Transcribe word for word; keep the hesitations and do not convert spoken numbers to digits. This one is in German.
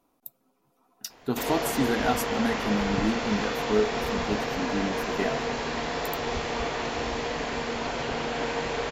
Doch trotz dieser ersten Anerkennung blieb ihm der Erfolg auf der britischen Bühne verwehrt.